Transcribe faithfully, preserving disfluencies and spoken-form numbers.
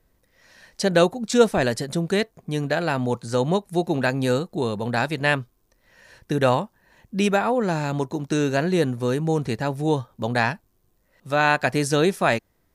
Trận đấu cũng chưa phải là trận chung kết nhưng đã là một dấu mốc vô cùng đáng nhớ của bóng đá Việt Nam. Từ đó, đi bão là một cụm từ gắn liền với môn thể thao vua bóng đá. Và cả thế giới phải